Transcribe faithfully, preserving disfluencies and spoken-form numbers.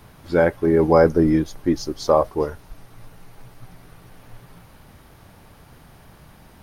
Exactly a widely used piece of software.